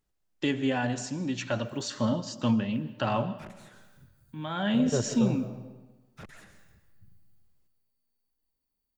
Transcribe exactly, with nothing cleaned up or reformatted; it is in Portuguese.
Teve área, assim, dedicada para os fãs também e tal. Mas, Olha só. assim,